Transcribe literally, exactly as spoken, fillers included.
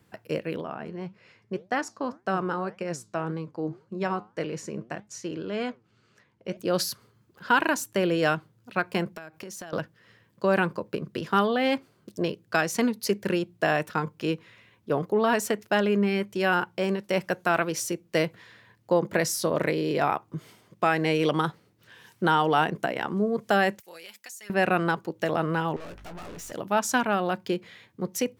erilainen. Niin tässä kohtaa mä oikeastaan niin kuin jaottelisin tätä silleen, että jos harrastelija rakentaa kesällä koirankopin pihalleen, niin kai se nyt sitten riittää, että hankkii jonkunlaiset välineet ja ei nyt ehkä tarvitse sitten kompressoria ja paineilmanaulainta ja muuta. Että voi ehkä sen verran naputella nauloja tavallisella vasarallakin, mutta sitten